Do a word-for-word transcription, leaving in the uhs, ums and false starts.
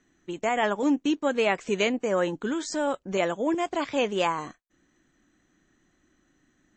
evitar algún tipo de accidente o incluso de alguna tragedia.